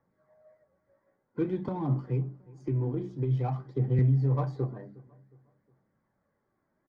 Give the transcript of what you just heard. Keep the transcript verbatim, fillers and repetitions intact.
Peu de temps après, c'est Maurice Béjart qui réalisera ce rêve.